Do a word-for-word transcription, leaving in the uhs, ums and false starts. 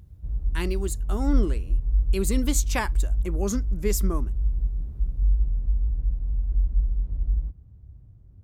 And it was only, it was in this chapter, it wasn't this moment.